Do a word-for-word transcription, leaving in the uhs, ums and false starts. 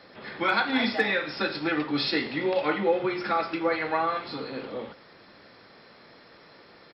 Well, how do you stay in such lyrical shape? You are you always constantly writing rhymes? Or, or?